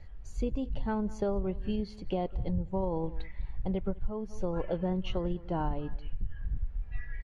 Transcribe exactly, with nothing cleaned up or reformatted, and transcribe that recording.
City Council refused to get involved and the proposal eventually died.